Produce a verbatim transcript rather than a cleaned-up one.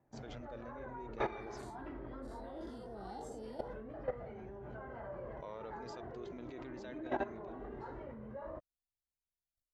Discussion कर लेंगे कि क्या है वैसे, और अपने सब दोस्त मिलके फिर डिसाइड कर लेंगे।